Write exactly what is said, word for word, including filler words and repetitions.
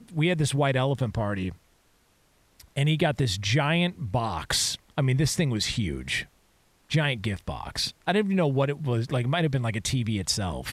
we had this white elephant party, and he got this giant box. I mean, this thing was huge. Giant gift box. I didn't even know what it was. Like, it might have been like a T V itself.